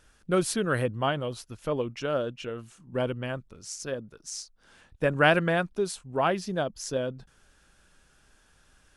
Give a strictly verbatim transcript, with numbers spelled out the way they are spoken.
No sooner had Minos, the fellow judge of Rhadamanthus, said this, than Rhadamanthus, rising up, said,